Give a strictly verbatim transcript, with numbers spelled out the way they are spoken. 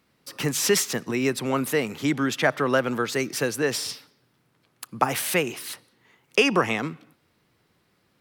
consistently, it's one thing. Hebrews chapter eleven, verse eight says this, by faith, Abraham,